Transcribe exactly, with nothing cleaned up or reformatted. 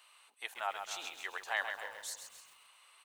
if not achieve your retirement goals.